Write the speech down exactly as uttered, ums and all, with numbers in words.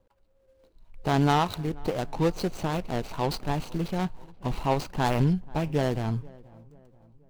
Danach lebte er kurze Zeit als Hausgeistlicher auf Haus Caen bei Geldern.